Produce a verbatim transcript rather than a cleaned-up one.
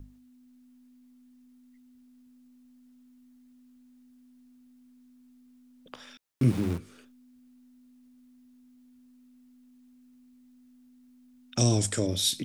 Mhm. Oh, of course.